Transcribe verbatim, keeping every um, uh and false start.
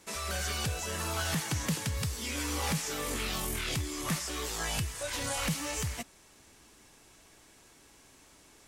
'cause it doesn't last. You are so real, you are so free, but you're like this.